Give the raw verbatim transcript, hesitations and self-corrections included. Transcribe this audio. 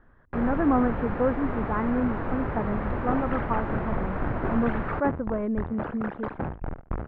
In another moment, she goes into the dining room with twenty-seven and flung over paws in heaven, the most expressive way of making the communication.